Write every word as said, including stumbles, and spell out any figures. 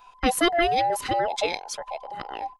I said my name was Henry James, repeated Henry.